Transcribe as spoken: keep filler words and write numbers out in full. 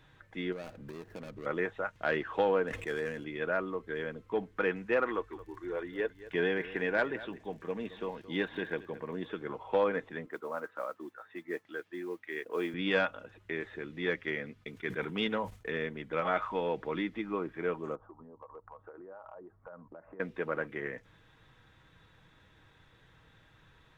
de esa naturaleza. Hay jóvenes que deben liderarlo, que deben comprender lo que ocurrió ayer, que debe generarles un compromiso, y ese es el compromiso que los jóvenes tienen que tomar esa batuta. Así que les digo que hoy día es el día que en, en que termino eh, mi trabajo político, y creo que lo he asumido con responsabilidad. Ahí están la gente para que